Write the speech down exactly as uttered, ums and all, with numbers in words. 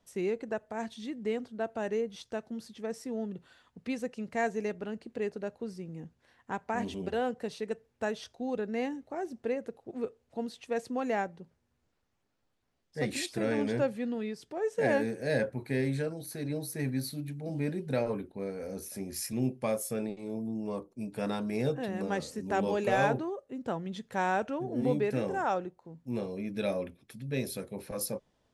seca e da parte de dentro da parede está como se tivesse úmido. O piso aqui em casa, ele é branco e preto da cozinha. A parte Uhum. branca chega a estar escura, né? Quase preta, co- como se tivesse molhado. É Só que não sei de estranho, onde está né? vindo isso. Pois é. É, é, porque aí já não seria um serviço de bombeiro hidráulico, é, assim, se não passa nenhum encanamento É, mas na, se no está local, molhado, então me indicaram um bombeiro então, hidráulico. não, hidráulico, tudo bem, só que eu faço